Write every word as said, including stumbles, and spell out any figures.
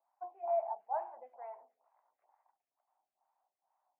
Okay, a bunch of different